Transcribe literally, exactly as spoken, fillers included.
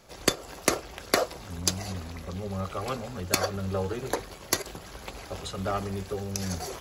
Hmm, bango mga kawan, oh. May dahon ng laurel. Tapos ang dami nitong